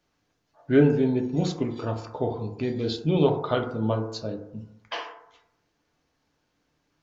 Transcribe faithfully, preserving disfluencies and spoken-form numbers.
Würden wir mit Muskelkraft kochen, gäbe es nur noch kalte Mahlzeiten.